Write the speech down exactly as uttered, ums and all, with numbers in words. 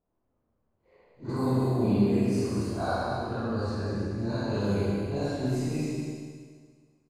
Comunque, i rischi così alti potrebbero essere destinati alla vendita sui siti